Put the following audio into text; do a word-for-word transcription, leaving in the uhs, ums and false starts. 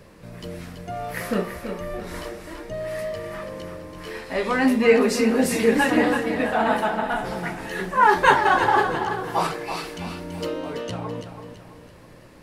이번에 오신 것이